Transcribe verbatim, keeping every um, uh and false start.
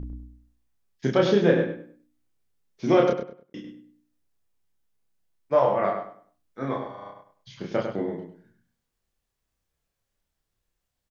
C'est pas chez elle. Sinon, elle... Non, voilà. Non, non. Je préfère qu'on